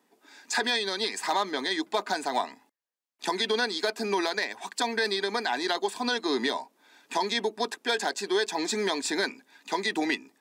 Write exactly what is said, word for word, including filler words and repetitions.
참여 인원이 사만 명에 육박한 상황. 경기도는 이 같은 논란에 확정된 이름은 아니라고 선을 그으며 경기 북부 특별자치도의 정식 명칭은 경기도민,